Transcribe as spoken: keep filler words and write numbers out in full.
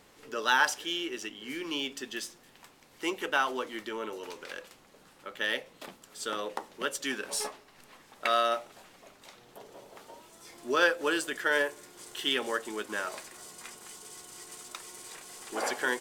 The last key is that you need to just think about what you're doing a little bit. Okay? So let's do this. Uh, what what is the current key I'm working with now? What's the current